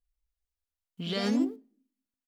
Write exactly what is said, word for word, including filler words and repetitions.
人